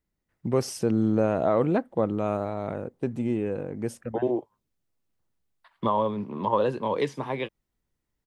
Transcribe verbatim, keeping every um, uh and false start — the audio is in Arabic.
بص ال- اقول لك ولا تدي جس كمان؟ هو ما هو ما هو لازم، ما هو اسم حاجة